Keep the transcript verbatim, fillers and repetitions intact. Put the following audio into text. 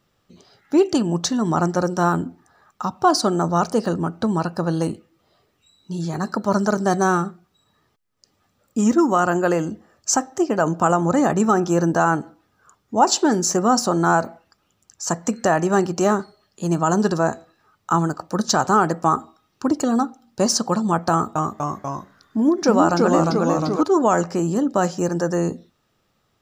வீட்டை முற்றிலும் மறந்திருந்தான். அப்பா சொன்ன வார்த்தைகள் மட்டும் மறக்கவில்லை. நீ எனக்கு பிறந்திருந்தனா? இரு வாரங்களில் சக்தியிடம் பல முறை அடி வாங்கியிருந்தான். வாட்ச்மேன் சிவா சொன்னார், சக்திக்கிட்ட அடி வாங்கிட்டியா, இனி வளர்ந்துடுவ. அவனுக்கு பிடிச்சாதான் அடிப்பான், பிடிக்கலனா பேசக்கூட மாட்டான். மூன்று வாரங்களில் புது வாழ்க்கை இயல்பாகி இருந்தது.